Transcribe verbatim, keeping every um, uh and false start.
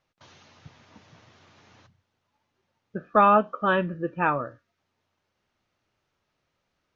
The frog climbed the tower.